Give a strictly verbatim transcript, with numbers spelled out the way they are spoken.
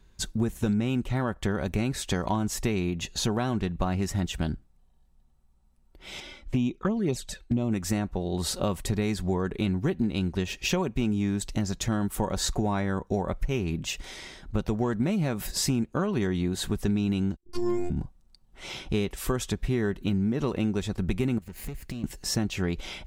with the main character, a gangster, on stage surrounded by his henchmen. The earliest known examples of today's word in written English show it being used as a term for a squire or a page, but the word may have seen earlier use with the meaning groom. It first appeared in Middle English at the beginning of the fifteenth century